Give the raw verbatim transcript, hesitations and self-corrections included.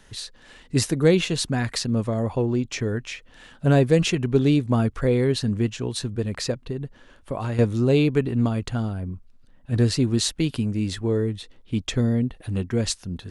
is the gracious maxim of our Holy Church, and I venture to believe my prayers and vigils have been accepted, for I have labored in my time." And as he was speaking these words, he turned and addressed them to